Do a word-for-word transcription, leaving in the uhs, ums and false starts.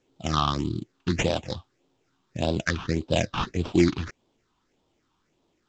um, example. And I think that if we